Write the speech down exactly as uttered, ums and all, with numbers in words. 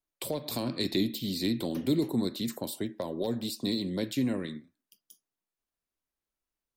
Trois trains étaient utilisés dont deux locomotives construites par Walt Disney Imagineering.